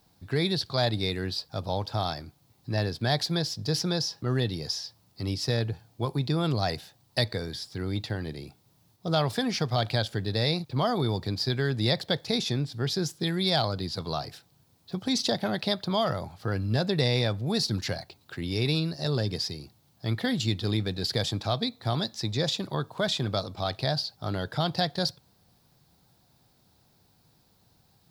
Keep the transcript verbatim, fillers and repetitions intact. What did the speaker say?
the greatest gladiators of all time, and that is Maximus Decimus Meridius. And he said, "What we do in life echoes through eternity." Well, that'll finish our podcast for today. Tomorrow we will consider the expectations versus the realities of life. So please check on our camp tomorrow for another day of Wisdom Trek, Creating a Legacy. I encourage you to leave a discussion topic, comment, suggestion, or question about the podcast on our Contact Us